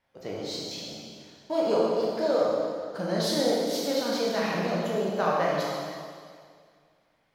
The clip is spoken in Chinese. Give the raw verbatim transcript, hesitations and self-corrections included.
这件事情。不过有一个可能是世界上现在还没有注意到，但